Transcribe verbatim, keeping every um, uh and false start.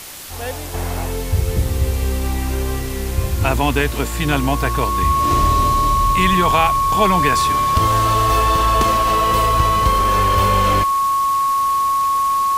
Avant d'être finalement accordé, il y aura prolongation.